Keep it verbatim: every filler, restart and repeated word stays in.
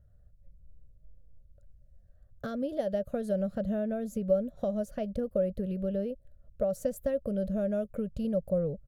আমি লাডাখৰ জনসাধাৰণৰ জীৱন সহজসাধ্য কৰি তুলিবলৈ প্ৰচেষ্টাৰ কোনো ধৰণৰ ক্ৰুটি নকৰোঁ।